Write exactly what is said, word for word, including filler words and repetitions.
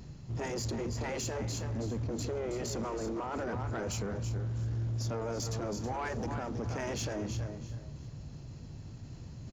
pays to be patient and to continue use of only moderate pressure so as to avoid the complication